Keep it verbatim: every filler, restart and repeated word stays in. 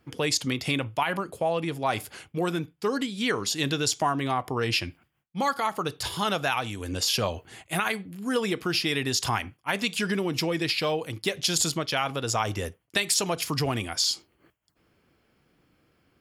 in place to maintain a vibrant quality of life more than thirty years into this farming operation. Mark offered a ton of value in this show, and I really appreciated his time. I think you're going to enjoy this show and get just as much out of it as I did. Thanks so much for joining us.